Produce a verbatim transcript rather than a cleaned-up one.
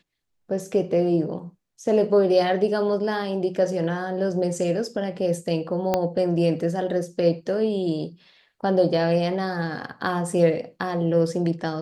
Pues, ¿qué te digo? Se le podría dar, digamos, la indicación a los meseros para que estén como pendientes al respecto y cuando ya vean a, a, cier- a los invitados